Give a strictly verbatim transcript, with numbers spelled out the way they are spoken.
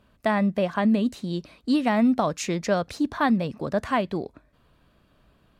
但北韩媒体依然保持着批判美国的态度。